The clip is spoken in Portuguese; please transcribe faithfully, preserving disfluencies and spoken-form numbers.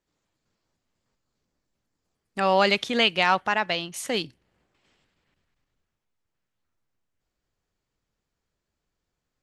Olha que legal, parabéns. Isso aí.